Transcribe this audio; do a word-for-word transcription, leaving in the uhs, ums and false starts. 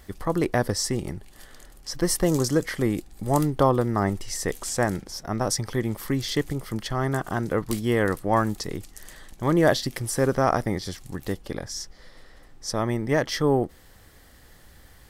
you've probably ever seen. So this thing was literally one dollar ninety-six, and that's including free shipping from China and a year of warranty. And when you actually consider that, I think it's just ridiculous. So I mean, the actual